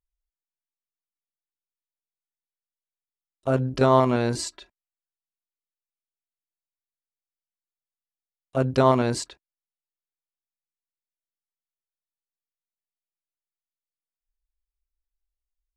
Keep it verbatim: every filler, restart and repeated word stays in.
Adonist, Adonist.